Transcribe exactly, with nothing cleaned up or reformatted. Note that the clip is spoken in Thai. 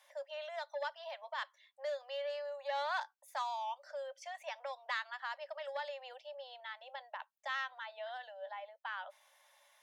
คือพี่เลือกเพราะว่าพี่เห็นว่าแบบหนึ่งมีรีวิวเยอะสองคือชื่อเสียงโด่งดังนะคะพี่ก็ไม่รู้ว่ารีวิวที่มีนะนี่มันแบบจ้างมาเยอะหรืออะไรหรือเปล่า